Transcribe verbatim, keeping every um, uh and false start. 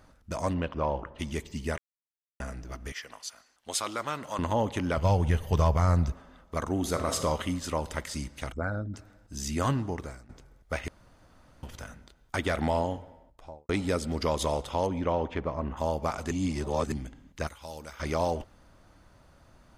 به آن مقدار که یکدیگر و بشناسند. مسلماً آنها که لقای خداوند و روز رستاخیز را تکذیب کردند زیان بردند و هفتند. اگر ما پاره‌ای از مجازات هایی را که به آنها وعده دادیم در حال حیات